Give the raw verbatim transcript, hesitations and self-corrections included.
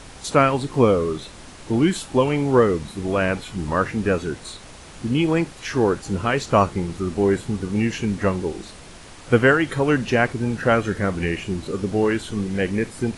Styles of clothes. The loose flowing robes of the lads from the Martian deserts. The knee-length shorts and high stockings of the boys from the Venusian jungles. The vari-colored jacket and trouser combinations of the boys from the magnificent